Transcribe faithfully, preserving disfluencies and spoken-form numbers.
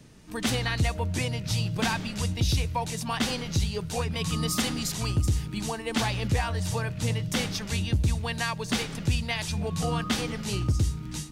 Pretend I never been a G, but I be with the shit, focus my energy, avoid making the semi-squeeze. Be one of them writing ballads for the penitentiary. If you and I was meant to be natural born enemies.